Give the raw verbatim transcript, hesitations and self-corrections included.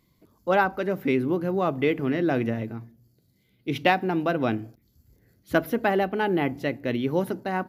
और आपका जो फेसबुक है वो अपडेट होने लग जाएगा। स्टेप नंबर वन, सबसे पहले अपना नेट चेक करिए। हो सकता है आप